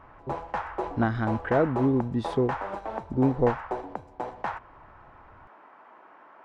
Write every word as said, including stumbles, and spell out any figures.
Na hankra blue bi so gu hɔ.